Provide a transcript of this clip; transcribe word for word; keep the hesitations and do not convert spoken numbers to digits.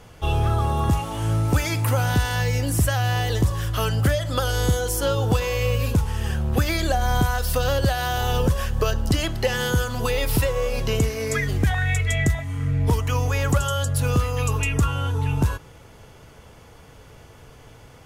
We cry in silence, hundred miles away. We laugh aloud, but deep down we're fading. Who do we run to?